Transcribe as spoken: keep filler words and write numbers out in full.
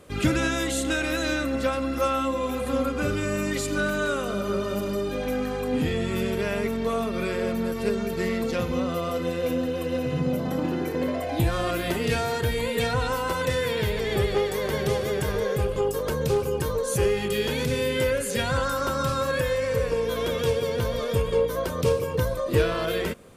Gülüşlerim canға huzur berişler, yürek bağrımı tildi cemali. Yari yari yari, sevgiliyiz yari. Yari